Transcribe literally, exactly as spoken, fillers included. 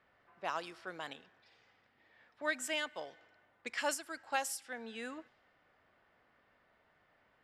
value for money. For example, because of requests from you,